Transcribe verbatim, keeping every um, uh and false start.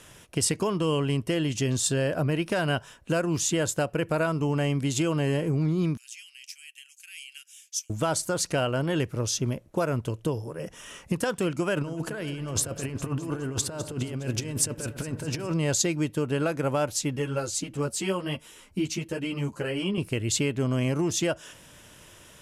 che secondo l'intelligence americana la Russia sta preparando una invasione, un'invasione cioè dell'Ucraina su vasta scala nelle prossime quarantotto ore. Intanto il governo ucraino sta per introdurre lo stato di emergenza per trenta giorni a seguito dell'aggravarsi della situazione. I cittadini ucraini che risiedono in Russia